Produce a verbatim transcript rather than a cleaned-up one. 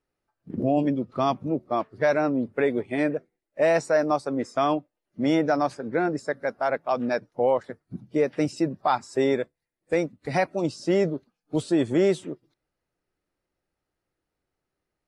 O homem do campo, no campo, gerando emprego e renda. Essa é a nossa missão, minha e da nossa grande secretária Claudinete Costa, que tem sido parceira, tem reconhecido o serviço